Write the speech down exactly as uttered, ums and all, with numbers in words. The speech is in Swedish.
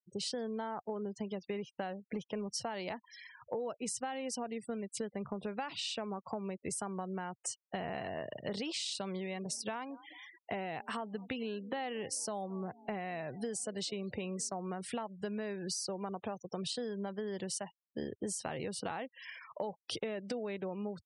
till Kina, och nu tänker jag att vi riktar blicken mot Sverige. Och i Sverige så har det ju funnits en liten kontrovers som har kommit i samband med att eh, Rish, som ju är en restaurang, eh, hade bilder som eh, visade Xi Jinping som en fladdermus, och man har pratat om Kina-viruset i, i Sverige och sådär. Och eh, då är då mot,